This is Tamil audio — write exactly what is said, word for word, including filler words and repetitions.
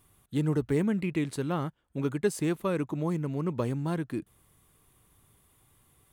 என்னோட பேமெண்ட் டீடெயில்ஸ் எல்லாம் உங்ககிட்ட சேஃபா இருக்குமோ என்னமோன்னு பயமா இருக்கு.